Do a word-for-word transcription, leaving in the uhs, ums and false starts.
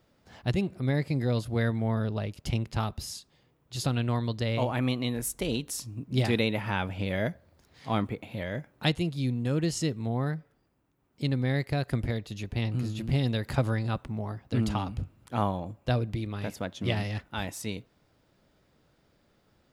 I think American girls wear more like tank tops just on a normal day. Oh, I mean, in the States, yeah. do they have hair, armpit hair? I think you notice it more in America compared to Japan, because mm. Japan, they're covering up more their mm. top. Oh. That would be my... That's what you yeah, mean. Yeah, yeah. I see.